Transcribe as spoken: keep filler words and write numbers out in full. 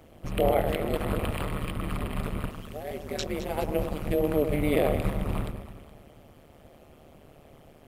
inspiring, isn't it? It's going to be hard not to film a video.